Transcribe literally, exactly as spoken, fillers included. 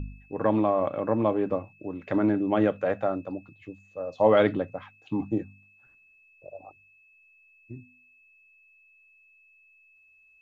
والرمله الرمله بيضاء، وكمان الميه بتاعتها انت ممكن تشوف صوابع رجلك تحت الميه.